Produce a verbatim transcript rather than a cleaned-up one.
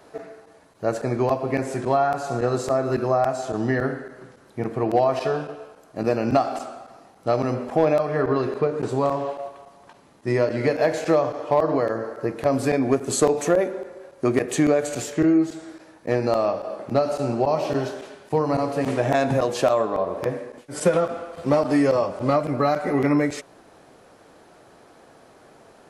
That's going to go up against the glass. On the other side of the glass or mirror, you're going to put a washer and then a nut. Now I'm going to point out here really quick as well, the, uh, you get extra hardware that comes in with the soap tray. You'll get two extra screws and uh, nuts and washers for mounting the handheld shower rod, okay? Set up, mount the uh, mounting bracket. We're going to make sure